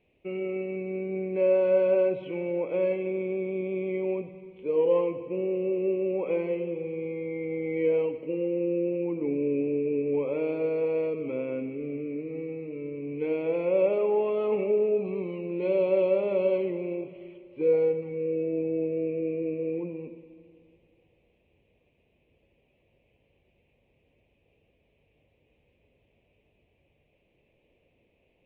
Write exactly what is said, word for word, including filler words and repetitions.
النَّاسُ أَن يُتْرَكُوا أَن يَقُولُوا آمَنَّا وَهُمْ لَا يُفْتَنُونَ